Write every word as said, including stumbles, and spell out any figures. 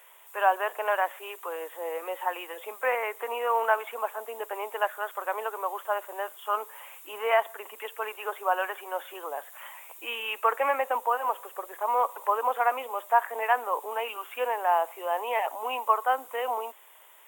pero al ver que no era así, pues eh, me he salido. Siempre he tenido una visión bastante independiente de las cosas, porque a mí lo que me gusta defender son ideas, principios políticos y valores y no siglas. ¿Y por qué me meto en Podemos? Pues porque estamos, Podemos ahora mismo está generando una ilusión en la ciudadanía muy importante, muy